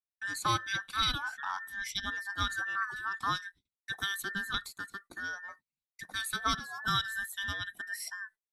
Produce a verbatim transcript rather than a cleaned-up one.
Eu só eu queria aqui chegar nesse lugar, sabe? De vontade de conhecer os artistas da Terra, de conhecer vários lugares assim na América do Sul.